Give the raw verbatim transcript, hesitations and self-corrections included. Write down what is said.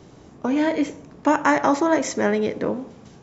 oh yeah it's but I also like smelling it though